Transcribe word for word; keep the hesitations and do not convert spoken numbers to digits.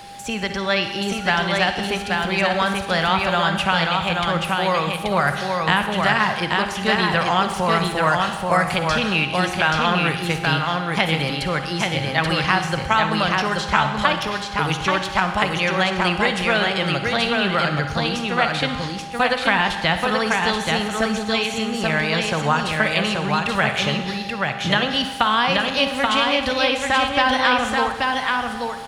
See the delay eastbound is at the fifty-three oh one split off and on trying to head toward four oh four. After that, it looks good either on four oh four or continued eastbound on Route fifty headed in toward Easton. Now we have the problem on Georgetown Pike. It was Georgetown Pike near Langley Ridge Road in McLean. You were under police direction for the crash. Definitely still seeing some delays in the area, so watch for any redirection. ninety-five in Virginia delays southbound out of Lorton.